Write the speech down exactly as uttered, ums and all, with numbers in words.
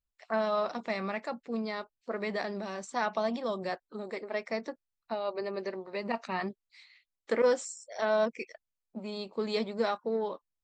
Eee, apa ya, mereka punya perbedaan bahasa, apalagi logat. Logat mereka itu, eee, bener-bener berbeda kan. Terus, eee, ki di kuliah juga aku